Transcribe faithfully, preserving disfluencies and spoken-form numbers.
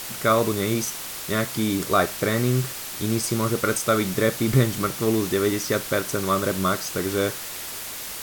alebo neísť nejaký light training. Iný si môže predstaviť drepy, bench, mŕtvolu z deväťdesiat percent one rep max, takže